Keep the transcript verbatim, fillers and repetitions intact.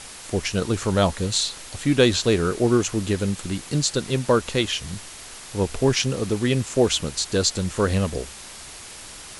Fortunately for Malchus, a few days later orders were given for the instant embarkation of a portion of the reinforcements destined for Hannibal.